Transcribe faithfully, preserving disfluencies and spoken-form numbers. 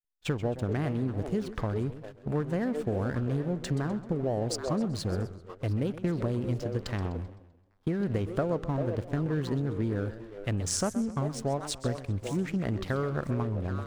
Sir Walter Manny, with his party, were therefore enabled to mount the walls unobserved and make their way into the town. Here they fell upon the defenders in the rear, and the sudden onslaught spread confusion and terror among them.